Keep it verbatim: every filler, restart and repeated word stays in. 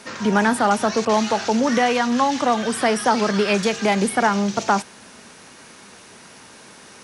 di mana salah satu kelompok pemuda yang nongkrong usai sahur diejek dan diserang petasan.